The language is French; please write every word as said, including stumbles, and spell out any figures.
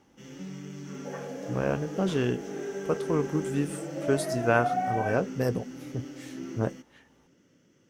Ouais, honnêtement, j'ai pas trop le goût de vivre plus d'hiver à Montréal, mais bon. Ouais.